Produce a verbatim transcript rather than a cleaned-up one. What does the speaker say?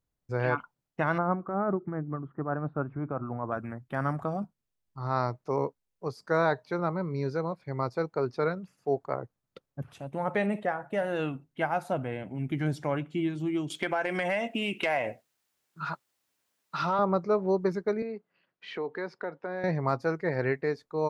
क्या? जहर। क्या नाम कहा? रुक, मैं एक मिनट उसके बारे में सर्च भी कर लूंगा बाद में। क्या नाम कहा? हाँ तो उसका एक्चुअल नाम है museum of Himachal culture and folk art. अच्छा, तो वहाँ पे यानी क्या क्या क्या सब है? उनकी जो हिस्टोरिक चीजें हुई है उसके बारे में है कि क्या है? हाँ, हाँ मतलब वो बेसिकली शोकेस करता है हिमाचल के हेरिटेज को